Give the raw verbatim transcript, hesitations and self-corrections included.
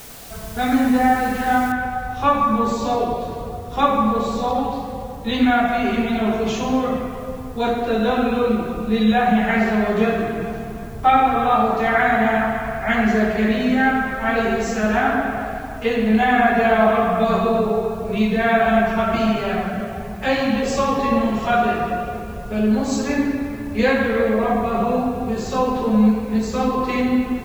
فمن ذلك خفض الصوت خفض الصوت لما فيه من الخشوع والتذلل لله عز وجل. قال الله تعالى عن زكريا عليه السلام: إذ نادى ربه نداء خفيا، أي بصوت منخفض. فالمسلم يدعو ربه بصوت بصوت